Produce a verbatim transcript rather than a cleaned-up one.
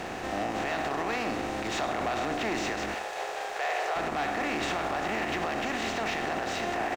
Um vento ruim que sopra más notícias. Bertold Macri e sua quadrilha de bandidos estão chegando à cidade.